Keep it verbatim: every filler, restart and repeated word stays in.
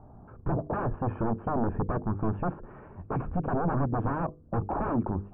Pourquoi ce chantier ne fait pas consensus? Expliquez-moi déjà en quoi il consiste.